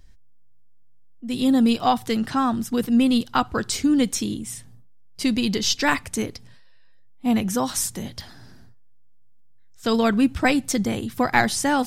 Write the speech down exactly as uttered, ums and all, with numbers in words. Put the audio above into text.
The enemy often comes with many opportunities to be distracted and exhausted. So, Lord, we pray today for ourselves